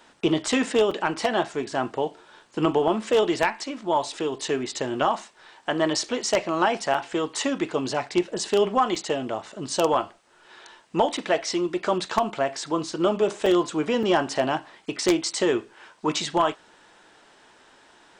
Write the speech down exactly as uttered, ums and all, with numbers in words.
In a two-field antenna, for example, the number one field is active whilst field two is turned off, and then a split second later field two becomes active as field one is turned off, and so on. Multiplexing becomes complex once the number of fields within the antenna exceeds two, which is why